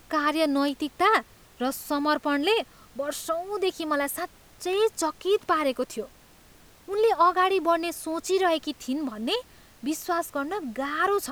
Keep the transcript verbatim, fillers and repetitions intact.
कार्य नैतिकता र समर्पणले वर्षौँदेखि मलाई साँच्चै चकित पारेको थियो। उनले अगाडि बढ्ने सोचिरहेकी थिइन् भन्ने विश्वास गर्न गाह्रो छ।